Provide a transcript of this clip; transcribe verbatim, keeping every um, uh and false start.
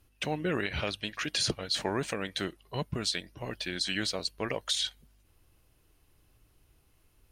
Thornberry has been criticized for referring to opposing parties' views as "bollocks".